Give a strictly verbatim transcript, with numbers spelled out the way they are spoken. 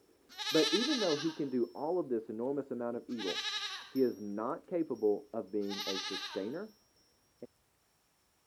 But even though he can do all of this enormous amount of evil, he is not capable of being a sustainer